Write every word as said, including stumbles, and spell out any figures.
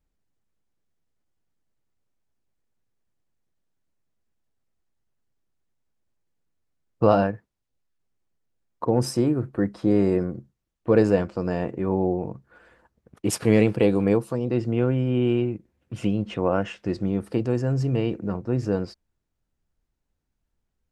Claro, consigo, porque, por exemplo, né, eu, esse primeiro emprego meu foi em dois mil e vinte, eu acho, dois mil, eu fiquei dois anos e meio, não, dois anos.